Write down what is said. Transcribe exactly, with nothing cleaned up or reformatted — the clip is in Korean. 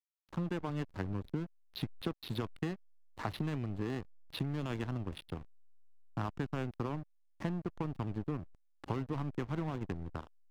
상대방의 잘못을 직접 지적해 자신의 문제에 직면하게 하는 것이죠. 앞의 사연처럼 핸드폰 정지 등 벌도 함께 활용하게 됩니다.